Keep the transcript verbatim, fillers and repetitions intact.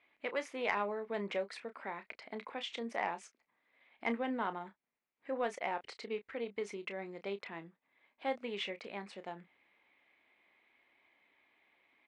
It was the hour when jokes were cracked and questions asked, and when Mamma, who was apt to be pretty busy during the daytime, had leisure to answer them.